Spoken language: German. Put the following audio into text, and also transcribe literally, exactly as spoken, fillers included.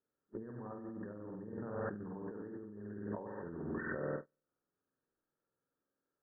ehemaligen Gasometer finden heute regelmäßig Ausstellungen statt.